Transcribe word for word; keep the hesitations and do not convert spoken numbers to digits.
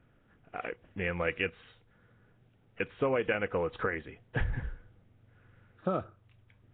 I mean, like, it's it's so identical, it's crazy. Huh.